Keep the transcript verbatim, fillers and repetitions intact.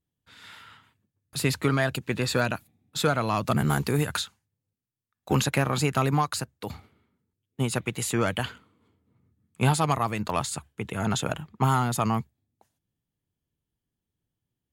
Siis kyllä meilläkin piti syödä, syödä lautanen näin tyhjäksi. Kun se kerran siitä oli maksettu, niin se piti syödä. Ihan sama ravintolassa piti aina syödä. Mähän sanoin